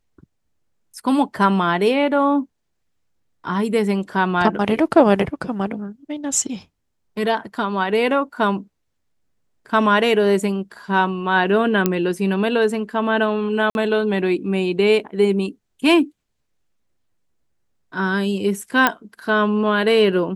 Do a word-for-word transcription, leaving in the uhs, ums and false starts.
Es como camarero. Ay, desencamaro. Camarero, camarero, camarón. Ven así. Era camarero, cam- camarero, desencamarónamelo. Si no me lo desencamarónamelo, me, lo- me iré de mi. ¿Qué? Ay, es ca- camarero.